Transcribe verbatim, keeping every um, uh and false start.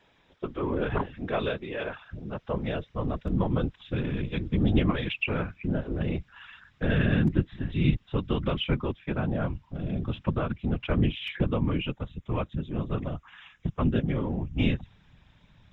to były galerie, natomiast no, na ten moment jak wiemy, nie ma jeszcze finalnej decyzji co do dalszego otwierania gospodarki. No, trzeba mieć świadomość, że ta sytuacja związana z pandemią nie jest